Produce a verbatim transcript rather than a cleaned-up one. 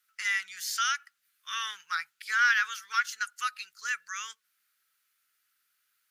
And you suck? Oh my god, I was watching the fucking clip, bro.